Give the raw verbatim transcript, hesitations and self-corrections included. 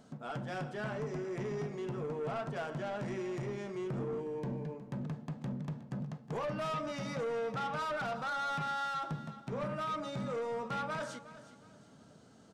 Ajaja Emilo, Ajaja Emilo. Olomi o Baba Baba, Olomi o Baba.